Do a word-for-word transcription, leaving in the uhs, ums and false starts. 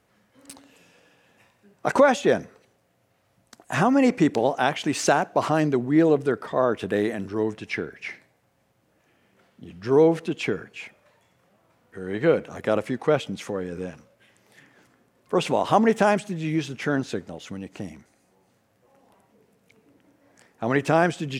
A question. How many people actually sat behind the wheel of their car today and drove to church? You drove to church. Very good. I got a few questions for you then. First of all, how many times did you use the turn signals when you came? How many times did you